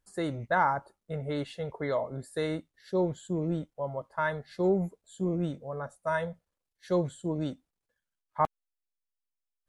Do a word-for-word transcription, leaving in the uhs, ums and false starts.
say bat in Haitian Creole. You say chauve-souris one more time. Chauve-souris. One last time. Chauve-souris.